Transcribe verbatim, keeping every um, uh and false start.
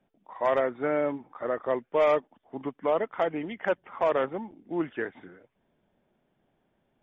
Xorazm, Qoraqalpoq hududlari qadimiy Katta Xorazm o'lkasi.